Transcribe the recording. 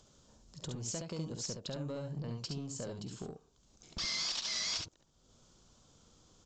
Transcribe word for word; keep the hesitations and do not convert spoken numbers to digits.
the twenty-second of September nineteen seventy-four.